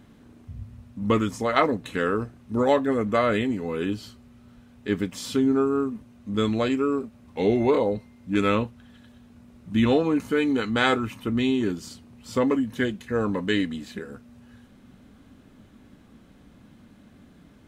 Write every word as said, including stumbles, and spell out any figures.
But it's like, I don't care. We're all going to die anyways. If it's sooner than later, oh well, you know. The only thing that matters to me is somebody take care of my babies here.